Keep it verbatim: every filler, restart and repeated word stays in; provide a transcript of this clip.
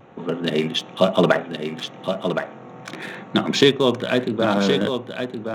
over de hele, allebei, de hele, allebei. Nou, om cirkel op de uiteindelijk